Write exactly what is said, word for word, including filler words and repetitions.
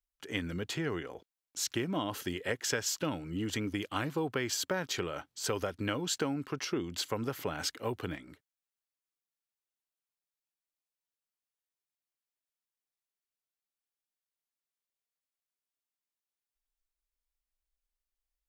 in the material. Skim off the excess stone using the Ivo-based spatula so that no stone protrudes from the flask opening.